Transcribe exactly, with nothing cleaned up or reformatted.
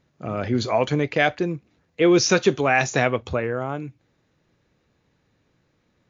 Uh, he was alternate captain. It was such a blast to have a player on.